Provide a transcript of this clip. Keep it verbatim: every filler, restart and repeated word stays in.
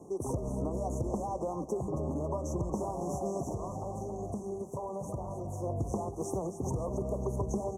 Но если рядом ты, мне больше ничего не снится. Телефон останется записной, чтобы забыть